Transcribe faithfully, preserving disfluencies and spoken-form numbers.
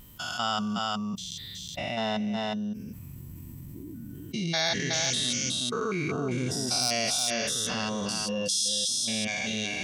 Um, um, and yes.